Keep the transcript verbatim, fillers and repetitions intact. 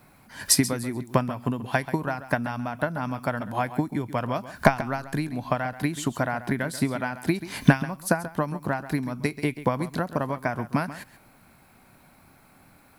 शिवजी उत्पन्न हुनु भएको रातका नामबाट नामकरण भएको यो पर्व कालरात्रि, मोहरात्रि, सुखरात्रि र शिवरात्रि नामक चार प्रमुख रात्रि मध्ये एक पवित्र पर्वका रूपमा